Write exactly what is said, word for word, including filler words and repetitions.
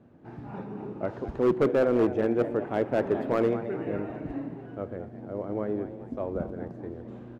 Uh, can we put that on the agenda for K I PAC at twenty? And, okay, I, I want you to solve that the next day.